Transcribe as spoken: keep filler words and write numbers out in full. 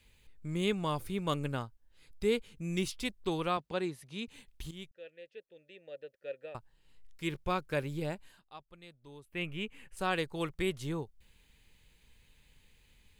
में माफी मंग्गनां ते निश्चत तौरा पर इसगी ठीक करने च तुं'दी मदद करगा। कृपा करियै अपने दोस्तें गी साढ़े कोल भेजेओ।